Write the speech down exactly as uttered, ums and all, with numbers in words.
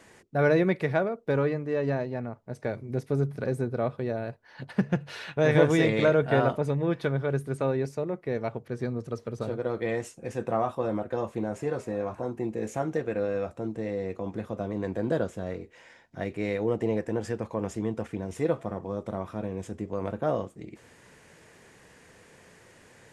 La verdad yo me quejaba, pero hoy en día ya, ya no. Es que después de tra- este trabajo ya me dejó muy en Sí, claro que la ah, paso mucho mejor estresado yo solo que bajo presión de otras yo personas. creo que es ese trabajo de mercados financieros es bastante interesante, pero es bastante complejo también de entender. O sea, hay, hay que, uno tiene que tener ciertos conocimientos financieros para poder trabajar en ese tipo de mercados. Y